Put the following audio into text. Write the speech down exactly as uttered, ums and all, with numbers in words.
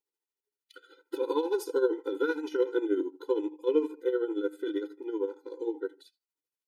Tá áthas orm a bheith anseo inniu chun olamh éireann le filíocht nua a ógart.